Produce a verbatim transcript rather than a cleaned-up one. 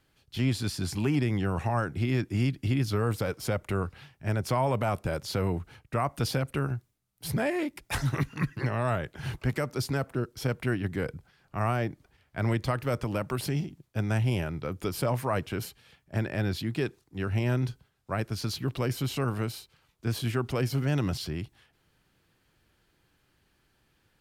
Jesus is leading your heart. He, he, he deserves that scepter, and it's all about that. So drop the scepter, snake. All right. Pick up the scepter, scepter, you're good. All right. And we talked about the leprosy and the hand of the self-righteous. And, and as you get your hand, right, this is your place of service. This is your place of intimacy.